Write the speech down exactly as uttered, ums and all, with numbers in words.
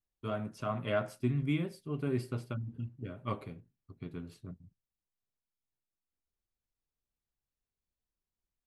du eine Zahnärztin wirst oder ist das dann? Ja, okay. Okay, das ist dann.